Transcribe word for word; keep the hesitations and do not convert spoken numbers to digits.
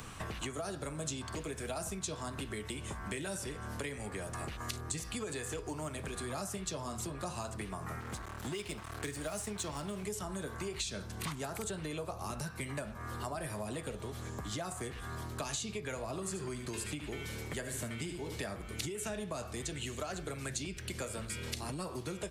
युवराज ब्रह्मजीत को पृथ्वीराज सिंह चौहान की बेटी बेला से प्रेम हो गया था, जिसकी वजह से उन्होंने पृथ्वीराज सिंह चौहान से उनका हाथ भी मांगा। लेकिन पृथ्वीराज सिंह चौहान ने उनके सामने रख दी एक शर्त कि या तो चंदेलों का आधा किंगडम हमारे हवाले कर दो, या फिर काशी के गढ़वालों से हुई दोस्ती को या फिर संधि को त्याग दो। ये सारी बातें जब युवराज ब्रह्मजीत के कजन्स आला उदल तक